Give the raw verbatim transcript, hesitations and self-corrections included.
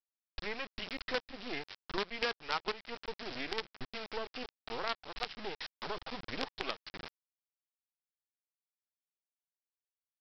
ট্রেনের টিকিট কাটতে গিয়ে প্রবীণ এক নাগরিকের প্রতি রেলের বুকিং ক্লার্কের কড়া কথা শুনে আমার খুব বিরক্ত লাগছিল।